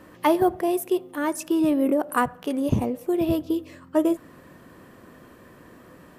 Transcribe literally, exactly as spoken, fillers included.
I hope guys कि आज की ये वीडियो आपके लिए हेल्पफुल रहेगी। और गाइस